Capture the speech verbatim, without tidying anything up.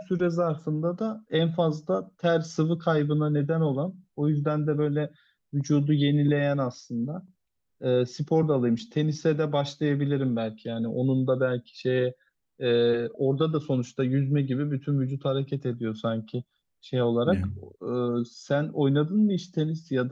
süre zarfında da en fazla ter sıvı kaybına neden olan, o yüzden de böyle vücudu yenileyen aslında e, spor dalıymış. Tenise de başlayabilirim belki, yani onun da belki şey e, orada da sonuçta yüzme gibi bütün vücut hareket ediyor sanki şey olarak. Yani. E, sen oynadın mı hiç tenis ya da